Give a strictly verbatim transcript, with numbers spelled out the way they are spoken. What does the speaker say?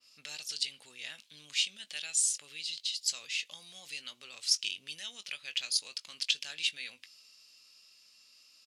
Bardzo dziękuję. Musimy teraz powiedzieć coś o mowie noblowskiej. Minęło trochę czasu, odkąd czytaliśmy ją